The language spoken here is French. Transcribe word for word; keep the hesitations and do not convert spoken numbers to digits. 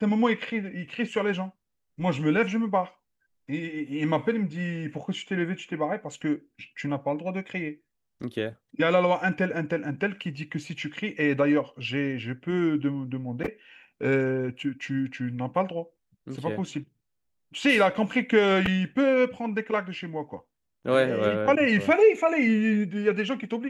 à un moment, il crie, il crie sur les gens. Moi, je me lève, je me barre. Et, et il m'appelle, il me dit, pourquoi tu t'es levé, tu t'es barré? Parce que tu n'as pas le droit de crier. Ok. Il y a la loi un tel, un tel, un tel qui dit que si tu cries, et d'ailleurs, j'ai, je peux de- demander, euh, tu, tu, tu n'as pas le droit. C'est pas Ok. possible. Tu sais, il a compris qu'il peut prendre des claques de chez moi, quoi. Ouais, ouais, Et il ouais, fallait, il d'accord. fallait, il fallait. Il, il y a des gens qui t'obligent.